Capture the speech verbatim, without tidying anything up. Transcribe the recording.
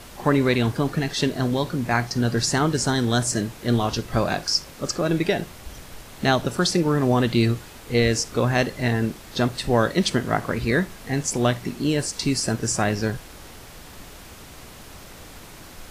Corny Radio and Film Connection, and welcome back to another sound design lesson in Logic Pro X. Let's go ahead and begin. Now, the first thing we're going to want to do is go ahead and jump to our instrument rack right here and select the E S two synthesizer.